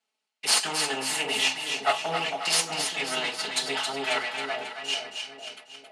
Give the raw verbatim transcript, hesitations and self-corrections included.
Historian and Finnish are only distantly related to the Hungarian language.